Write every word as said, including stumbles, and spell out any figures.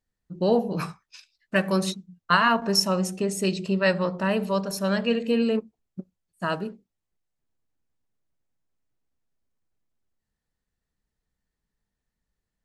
do povo, para quando chegar lá, o pessoal esquecer de quem vai votar e vota só naquele que ele lembra, sabe?